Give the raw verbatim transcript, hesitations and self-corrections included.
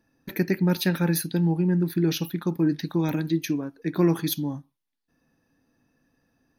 Ikerketek martxan jarri zuten mugimendu filosofiko-politiko garrantzitsu bat: ekologismoa.